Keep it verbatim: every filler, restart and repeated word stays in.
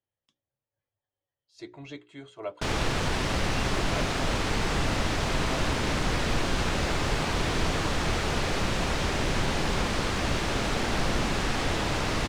Ses conjectures sur la présence